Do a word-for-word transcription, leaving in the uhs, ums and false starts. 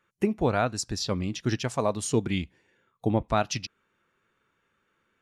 temporada especialmente, que eu já tinha falado sobre como a parte de